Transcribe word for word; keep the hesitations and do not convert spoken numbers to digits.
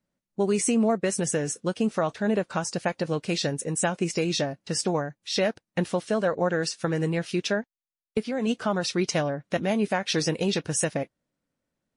Will we see more businesses looking for alternative cost-effective locations in Southeast Asia to store, ship, and fulfill their orders from in the near future? If you're an e-commerce retailer that manufactures in Asia Pacific,